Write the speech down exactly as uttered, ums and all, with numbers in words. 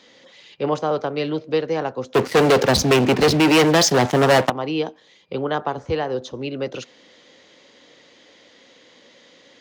Hemos dado también luz verde a la construcción de otras veintitrés viviendas en la zona de Atamaría, en una parcela de ocho mil metros